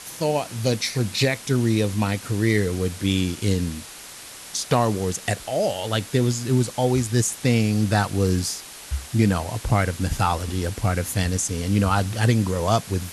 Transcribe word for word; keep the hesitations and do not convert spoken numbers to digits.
thought the trajectory of my career would be in Star Wars at all. Like there was, it was always this thing that was, you know, a part of mythology, a part of fantasy. And, you know, I, I didn't grow up with